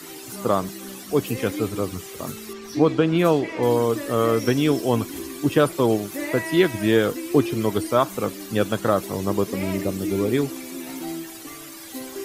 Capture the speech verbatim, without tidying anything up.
стран. Очень часто из разных стран. Вот Даниил, э, э, Даниил, он участвовал в статье, где очень много соавторов, неоднократно он об этом недавно говорил.